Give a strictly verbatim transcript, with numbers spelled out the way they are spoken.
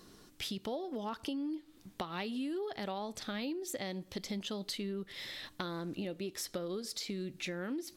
people walking by you at all times and potential to, um, you know, be exposed to germs.